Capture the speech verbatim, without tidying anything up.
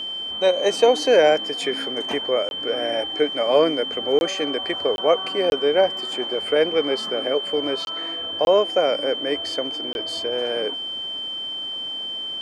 It's also the attitude from the people uh, putting it on, the promotion, the people that work here, their attitude, their friendliness, their helpfulness, all of that, it makes something that's uh,